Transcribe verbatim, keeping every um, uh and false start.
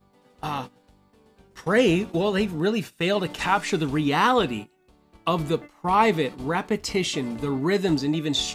Uh, Prey, well, they really fail to capture the reality of the private repetition, the rhythms, and even